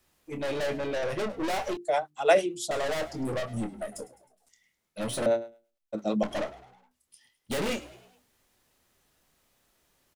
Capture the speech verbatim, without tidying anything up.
Inna lillahi wa inna ilaihi raji'un ulaika alaihim salawatu min rabbihim. Nah, itu dalam surat Al-Baqarah. Jadi